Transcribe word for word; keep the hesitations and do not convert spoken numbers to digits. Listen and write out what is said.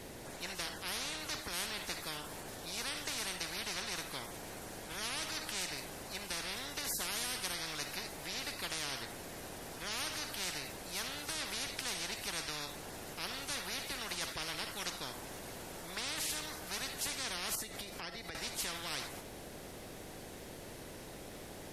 இந்த ஐந்து பிளானெட்டுக்கும் இரண்டு இரண்டு வீடுகள் இருக்கும். ராகு கேது இந்த ரெண்டு சாயா கிரகங்களுக்கு வீடு கிடையாது. ராகு கேது எந்த வீட்டில் இருக்கிறதோ அந்த வீட்டினுடைய பலனை கொடுக்கும். மேஷம் விருச்சிக ராசிக்கு அதிபதி செவ்வாய்.